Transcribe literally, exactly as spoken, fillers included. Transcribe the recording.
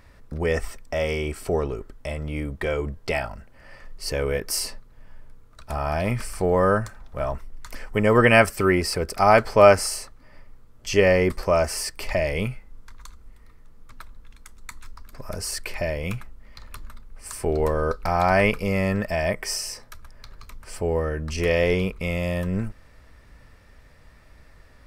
with a for loop, and you go down. So it's I for, well, we know we're going to have three, so it's I plus j plus k plus k for I in x for j in